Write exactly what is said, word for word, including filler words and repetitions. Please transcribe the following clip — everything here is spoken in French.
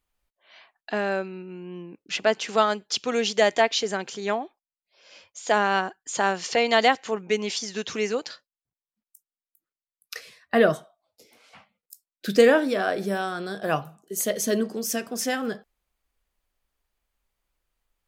Hem, je sais pas, tu vois une typologie d'attaque chez un client, ça ça fait une alerte pour le bénéfice de tous les autres? Alors, tout à l'heure, il y a, il y a un... Alors, ça, ça, nous, ça concerne